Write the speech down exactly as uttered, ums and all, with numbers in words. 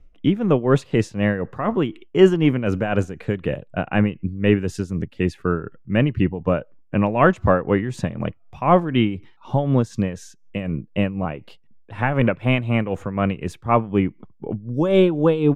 even the worst case scenario probably isn't even as bad as it could get. Uh, I mean, maybe this isn't the case for many people, but in a large part, what you're saying, like poverty, homelessness, and and like having to panhandle for money is probably way, way,